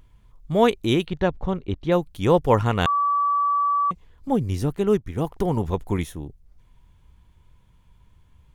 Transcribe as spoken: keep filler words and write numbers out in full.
মই এই কিতাপখন এতিয়াও কিয় পঢ়া নাই মই নিজকে লৈ বিৰক্ত অনুভৱ কৰিছোঁ।